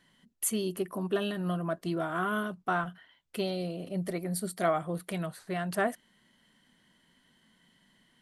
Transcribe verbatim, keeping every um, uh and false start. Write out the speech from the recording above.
Sí, que cumplan la normativa A P A, que entreguen sus trabajos que no sean, ¿sabes?